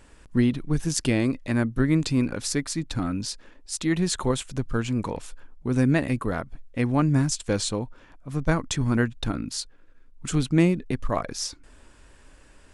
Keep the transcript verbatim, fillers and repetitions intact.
Reid, with his gang and a brigantine of sixty tons, steered his course for the Persian Gulf, where they met a grab, a one-mast vessel of about two hundred tons, which was made a prize.